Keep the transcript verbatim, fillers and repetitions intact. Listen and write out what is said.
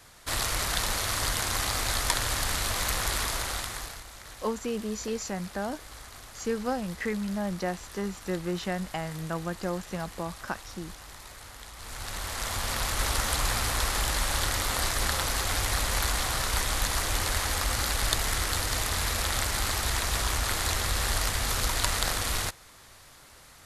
O C B C Centre, Civil and Criminal Justice Division and Novotel Singapore, Clarke Quay.